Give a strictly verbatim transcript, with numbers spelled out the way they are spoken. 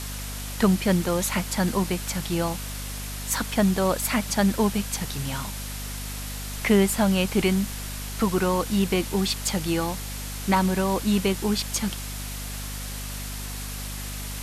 동편도 사천오백 척이요 서편도 사천오백 척이며 그 성의 들은 북으로 이백오십 척이요 남으로 이백오십 척